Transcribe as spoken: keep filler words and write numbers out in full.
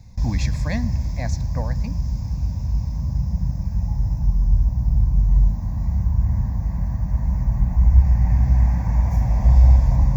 Who is your friend? Asked Dorothy.